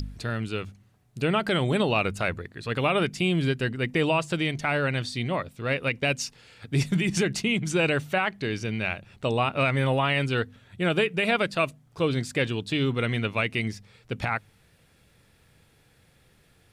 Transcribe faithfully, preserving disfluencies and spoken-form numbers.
in terms of they're not going to win a lot of tiebreakers. Like a lot of the teams that they're like they lost to the entire N F C North, right? Like that's these are teams that are factors in that. The I mean the Lions are, you know, they they have a tough closing schedule too, but I mean the Vikings, the Pack